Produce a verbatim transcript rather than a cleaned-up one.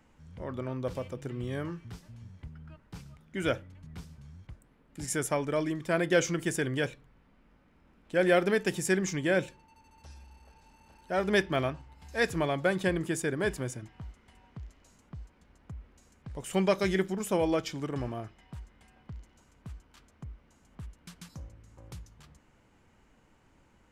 Oradan onu da patlatır mıyım? Güzel. Fiziksel saldırı alayım bir tane. Gel şunu bir keselim gel. Gel yardım et de keselim şunu gel. Yardım etme lan. Etme lan, ben kendim keserim, etme sen. Bak son dakika gelip vurursa vallahi çıldırırım ama.